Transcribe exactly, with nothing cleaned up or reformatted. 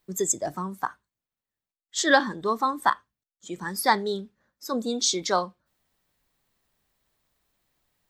自己的方法。试了很多方法，举凡算命、诵经持咒，